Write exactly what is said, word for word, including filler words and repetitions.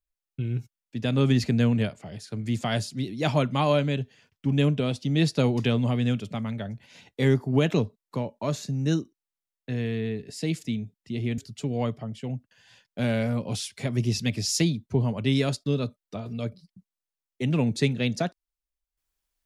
Mm. Der er noget, vi skal nævne her, faktisk. Som vi faktisk vi, jeg holdt meget øje med det. Du nævnte også, de mister jo Odell, nu har vi nævnt det snart mange gange. Eric Weddle går også ned øh, safetyen, de er her efter to år i pension. Øh, og kan, man kan se på ham, og det er også noget, der, der nok ændrer nogle ting rent sagt.